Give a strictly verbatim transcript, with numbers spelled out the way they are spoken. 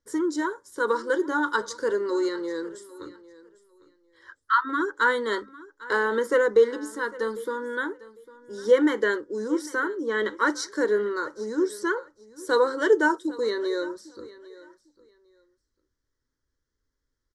Tınca sabahları daha aç karınla uyanıyormuşsun. Ama aynen e, mesela belli bir saatten sonra yemeden uyursan yani aç karınla uyursan sabahları daha tok uyanıyormuşsun.